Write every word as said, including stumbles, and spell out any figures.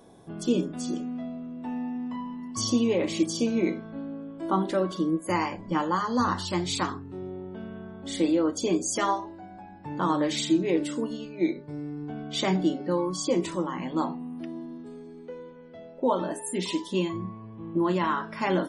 见解。七月十七日，方舟停在亚拉腊山上，水又渐消。到了十月初一日，山顶都现出来了。过了四十天，挪亚开了